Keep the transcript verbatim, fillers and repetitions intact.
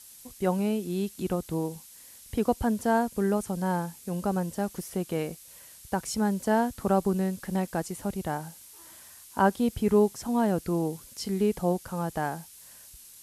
명예의 이익 잃어도 비겁한 자 물러서나 용감한 자 굳세게 낙심한 자 돌아보는 그날까지 서리라. 악이 비록 성하여도 진리 더욱 강하다.